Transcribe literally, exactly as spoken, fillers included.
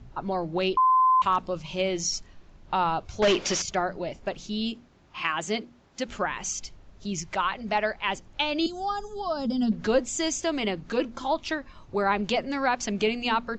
more weight top of his uh, plate to start with, but he hasn't depressed. He's gotten better, as anyone would in a good system, in a good culture, where I'm getting the reps, I'm getting the opportunity.